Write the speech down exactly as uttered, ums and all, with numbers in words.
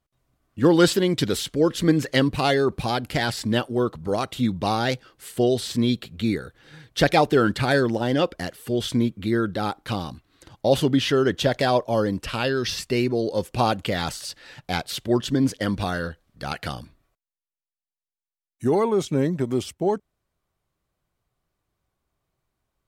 You're listening to the Sportsman's Empire Podcast Network, brought to you by Full Sneak Gear. Check out their entire lineup at full sneak gear dot com. Also be sure to check out our entire stable of podcasts at sportsmans empire dot com. You're listening to the Sport